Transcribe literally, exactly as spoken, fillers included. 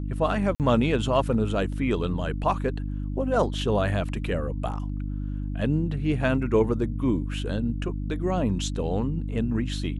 If I have money as often as I feel in my pocket, what else shall I have to care about?" And he handed over the goose and took the grindstone in receipt.